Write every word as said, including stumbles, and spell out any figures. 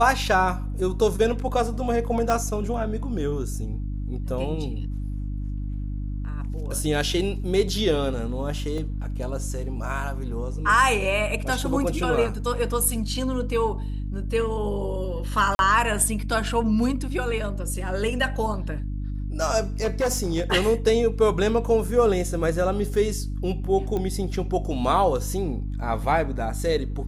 baixar. Eu tô vendo por causa de uma recomendação de um amigo meu, assim. Então... Entendi. Ah, boa. Assim, achei mediana. Não achei aquela série maravilhosa. Ah, é? É que tu achou muito violento. Eu tô, eu tô sentindo no teu, no teu falar, assim, que tu achou muito violento, assim, além da conta. Não, é porque assim, eu não tenho problema com violência, mas ela me fez um pouco, me sentir um pouco mal, assim, a vibe da série, porque